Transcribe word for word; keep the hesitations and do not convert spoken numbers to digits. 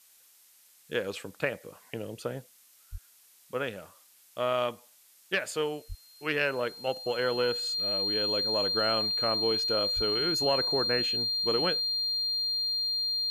Yeah, it was from Tampa. You know what I'm saying? But anyhow, uh, yeah. So we had like multiple airlifts. Uh, we had like a lot of ground convoy stuff. So it was a lot of coordination, but it went